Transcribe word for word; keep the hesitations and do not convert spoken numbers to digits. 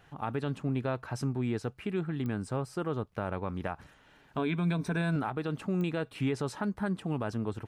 아베 전 총리가 가슴 부위에서 피를 흘리면서 쓰러졌다라고 합니다. 어, 일본 경찰은 아베 전 총리가 뒤에서 산탄총을 맞은 것으로